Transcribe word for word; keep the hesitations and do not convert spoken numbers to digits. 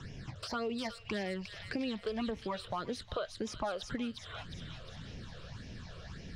So yes guys, coming up the number four spot, this put this spot is pretty